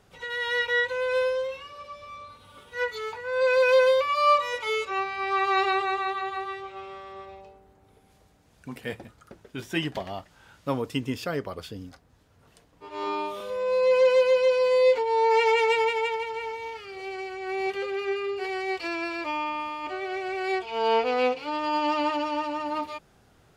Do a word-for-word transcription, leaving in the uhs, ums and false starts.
OK， 这是这一把，那我听听下一把的声音。